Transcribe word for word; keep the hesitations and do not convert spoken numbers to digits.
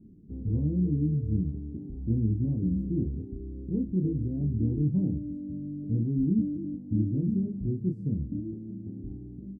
Ryan Reed Junior, when he was not in school, worked with his dad building homes. Every week, the adventure was the same.